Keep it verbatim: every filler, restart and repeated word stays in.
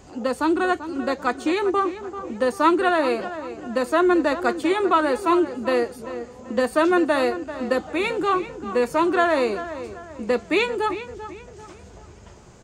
de sangre de, de cachimba, de sangre de, de semen de cachimba, de, sang, de, de semen de, de pinga, de sangre de, de pinga.